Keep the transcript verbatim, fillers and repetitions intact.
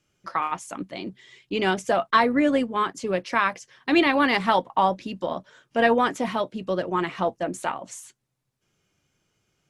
across something, you know? So I really want to attract, I mean, I want to help all people, but I want to help people that want to help themselves.